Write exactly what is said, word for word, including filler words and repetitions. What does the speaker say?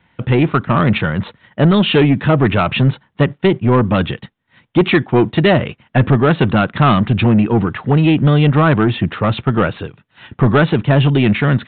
Pay for car insurance, and they'll show you coverage options that fit your budget. Get your quote today at Progressive dot com to join the over twenty-eight million drivers who trust Progressive. Progressive Casualty Insurance